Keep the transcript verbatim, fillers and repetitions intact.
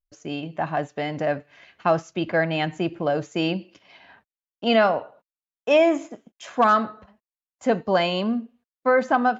Pelosi, the husband of House Speaker Nancy Pelosi. You know, is Trump to blame for some of